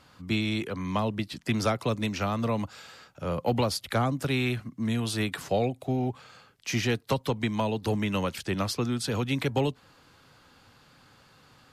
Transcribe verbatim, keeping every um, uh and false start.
by mal byť tým základným žánrom oblasť country, music, folku, čiže toto by malo dominovať v tej nasledujúcej hodinke. Bolo